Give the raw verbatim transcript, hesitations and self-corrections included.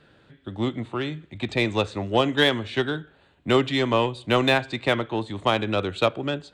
Or gluten-free. It contains less than one gram of sugar, no G M Os, no nasty chemicals you'll find in other supplements,